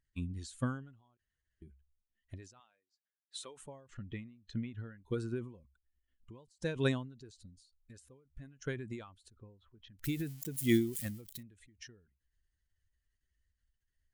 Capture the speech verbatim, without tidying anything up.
his firm and haughty attitude, and his eyes, so far from deigning to meet her inquisitive look, dwelt steadily on the distance, as though it penetrated the obstacles which impeded the view and looked into futurity.